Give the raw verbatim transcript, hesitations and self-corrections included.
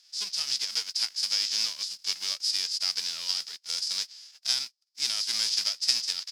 sometimes you get a bit of a tax evasion, not as good. We like to see a stabbing in a library, personally. Um, you know, as we mentioned about Tintin, I